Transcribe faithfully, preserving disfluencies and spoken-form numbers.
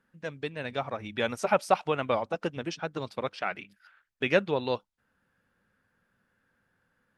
جدا بينا نجاح رهيب، يعني صاحب صاحبه انا بعتقد ما فيش حد ما اتفرجش عليه، بجد والله.